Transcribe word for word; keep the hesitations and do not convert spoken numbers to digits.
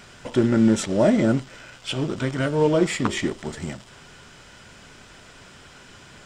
them in this land so that they could have a relationship with him.